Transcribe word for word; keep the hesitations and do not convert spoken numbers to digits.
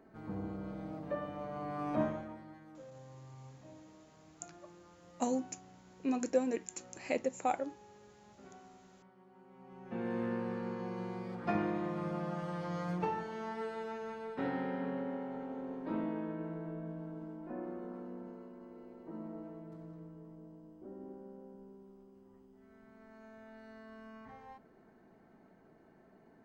Old MacDonald had a farm.